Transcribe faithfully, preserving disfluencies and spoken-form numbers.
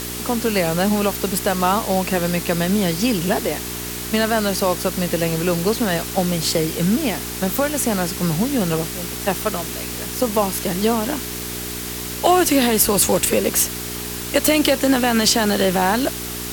kontrollerande. Hon vill ofta bestämma och hon kräver mycket av mig, men jag gillar det. Mina vänner sa också att de inte längre vill umgås med mig om min tjej är med. Men förr eller senare så kommer hon ju undra varför jag inte träffar dem längre. Så vad ska jag göra? Åh, jag tycker det här är så svårt, Felix. Jag tänker att dina vänner känner dig väl.